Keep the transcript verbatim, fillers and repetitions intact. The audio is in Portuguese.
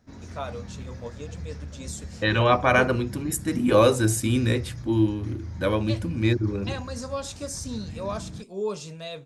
E, cara, eu tinha, eu morria de medo disso. E Era uma parada muito misteriosa, assim, né? Tipo, dava muito medo, É, mano. mas eu acho que assim, eu acho que hoje, né,